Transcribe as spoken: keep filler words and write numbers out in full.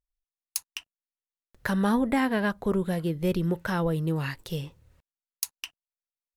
Kamau ndagaga kũruga gĩtheri mũkawa-inĩ wake.